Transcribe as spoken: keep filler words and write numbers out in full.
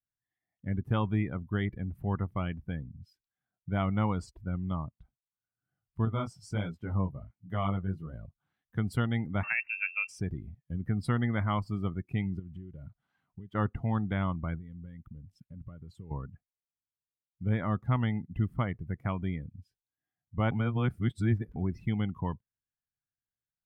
and to tell thee of great and fortified things. Thou knowest them not. For thus says Jehovah, God of Israel, concerning the city, and concerning the houses of the kings of Judah, which are torn down by the embankments and by the sword. They are coming to fight the Chaldeans, but with human corpses.